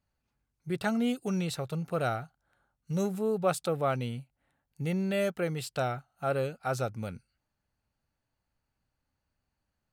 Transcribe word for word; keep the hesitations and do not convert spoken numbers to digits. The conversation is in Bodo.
बिथांनि उननि सावथुनफोरा नुवु वास्तवानी, निन्ने प्रेमिष्ठा आरो आजादमोन।